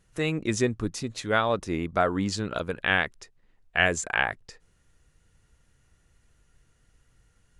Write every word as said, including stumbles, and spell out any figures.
Thing is in potentiality by reason of an act, as act.